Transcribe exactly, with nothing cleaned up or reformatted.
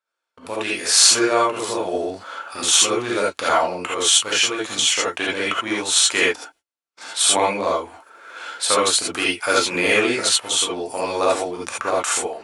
The body is slid out of the hole and slowly let down onto a specially constructed eight-wheel skid, swung low, so as to be as nearly as possible on a level with the platform.